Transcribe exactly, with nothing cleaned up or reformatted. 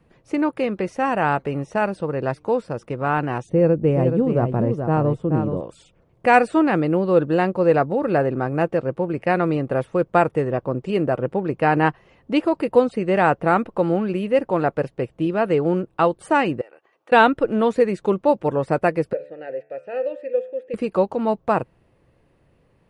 sino que empezara a pensar sobre las cosas que van a ser de ayuda para Estados Unidos. Carson, a menudo el blanco de la burla del magnate republicano mientras fue parte de la contienda republicana, dijo que considera a Trump como un líder con la perspectiva de un outsider. Trump no se disculpó por los ataques personales pasados y los justificó como parte